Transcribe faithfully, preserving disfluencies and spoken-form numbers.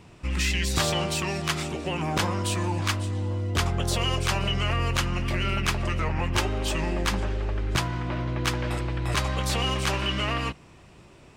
She's the sun too, the one I run to. My time's running out and I can't live without my go-to. My time's running out.